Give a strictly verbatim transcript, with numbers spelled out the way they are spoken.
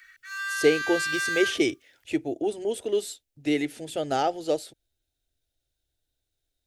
sem conseguir se mexer. Tipo, os músculos dele funcionavam, os ossos